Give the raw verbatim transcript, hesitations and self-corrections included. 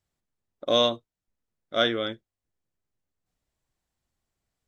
اه، ايوه ايوه.